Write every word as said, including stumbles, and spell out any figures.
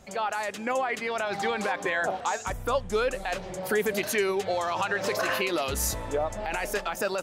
God, I had no idea what I was doing back there. I, I felt good at three fifty-two or one hundred sixty kilos. Yep. And I said, I said, let's